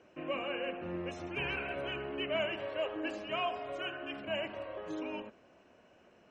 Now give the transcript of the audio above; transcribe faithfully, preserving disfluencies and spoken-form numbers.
Es flirrten die Wächter, es jauchzten die Knecht, so